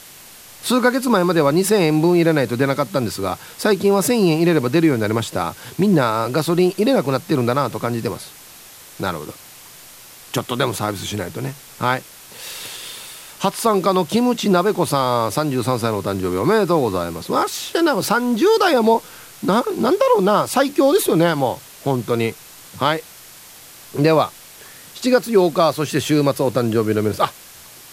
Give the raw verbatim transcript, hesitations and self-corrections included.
数ヶ月前まではにせんえんぶん入れないと出なかったんですが、最近はせんえん入れれば出るようになりました。みんなガソリン入れなくなってるんだなと感じてます。なるほど、ちょっとでもサービスしないとね。はい、初参加のキムチ鍋子さん、さんじゅうさんさいのお誕生日おめでとうございます。わっしゃな、さんじゅう代はもう な, なんだろうな最強ですよね、もう本当に。はい、ではしちがつようか、そして週末お誕生日の皆さん、あ